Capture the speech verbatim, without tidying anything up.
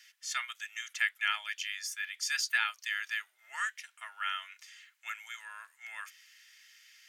some of the new technologies that exist out there that weren't around when we were more